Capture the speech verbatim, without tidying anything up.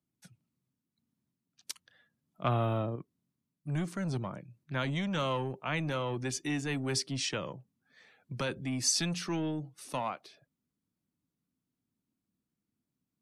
uh, new friends of mine. Now, you know, I know this is a whiskey show, but the central thought